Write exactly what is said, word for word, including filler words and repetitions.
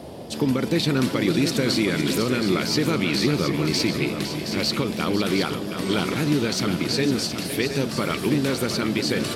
Es converteixen en periodistes i ens donen la seva visió del municipi. Escolta Aula Diàleg, la ràdio de Sant Vicenç feta per alumnes de Sant Vicenç.